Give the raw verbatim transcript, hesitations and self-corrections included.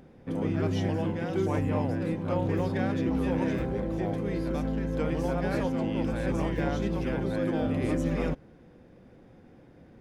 Mon langage, voyant, mon langage est détruit, mon langage est